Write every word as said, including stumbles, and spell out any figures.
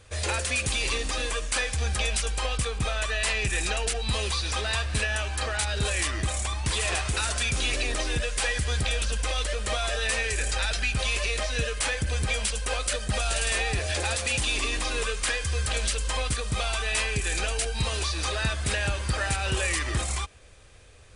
I be getting to the paper, gives a fuck about a hater. No emotions, laugh now, cry later. Yeah, I be getting to the paper, gives a fuck about a hater. I be getting to the paper, gives a fuck about a hater. I be getting to the paper, gives a fuck about a hater. No emotions, laugh now, cry later.